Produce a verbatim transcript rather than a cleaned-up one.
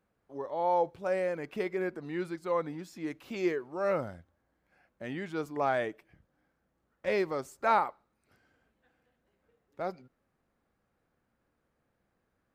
we're all playing and kicking it, the music's on, and you see a kid run. And you just like, Ava, stop. That's